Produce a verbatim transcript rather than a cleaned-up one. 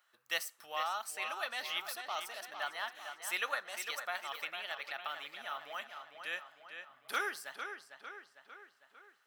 d'espoir. C'est l'O M S, j'ai vu ça passer la semaine dernière. C'est l'O M S qui espère en finir avec la pandémie en moins de deux ans.